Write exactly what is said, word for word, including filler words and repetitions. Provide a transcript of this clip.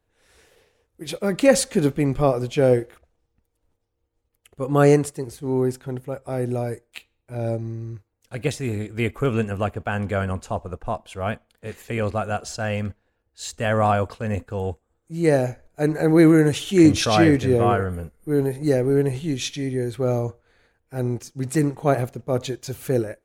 which I guess could have been part of the joke. But my instincts were always kind of like, I like... Um, I guess the the equivalent of like a band going on Top of the Pops, right? It feels like that same sterile, clinical... Yeah, and, and we were in a huge studio. Environment. We were in a, yeah, we were in a huge studio as well. And we didn't quite have the budget to fill it.